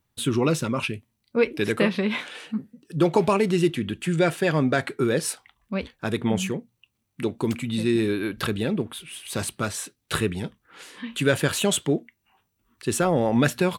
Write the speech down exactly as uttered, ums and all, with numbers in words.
Ce jour-là, ça a marché. Oui, T'es tout d'accord à fait. Donc, on parlait des études. Tu vas faire un bac E S oui. avec mention. Donc, comme tu disais euh, très bien, donc ça se passe très bien. Oui. Tu vas faire Sciences Po, c'est ça, en master